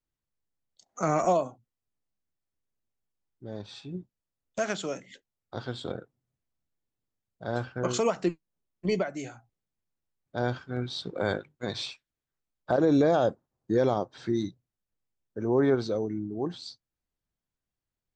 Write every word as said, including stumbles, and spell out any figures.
اه, آه. ماشي. اخر سؤال. آخر سؤال. آخر اخسر واحد ترميه بعديها. آخر سؤال ماشي. هل اللاعب بيلعب في الوريورز أو الولفز؟